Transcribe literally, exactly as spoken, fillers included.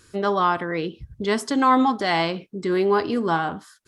the lottery, just a normal day, doing what you love.